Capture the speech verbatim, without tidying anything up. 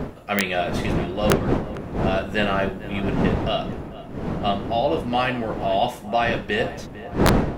I mean, uh, excuse me, lower, uh, then I you would hit up. Um, all of mine were off by a bit,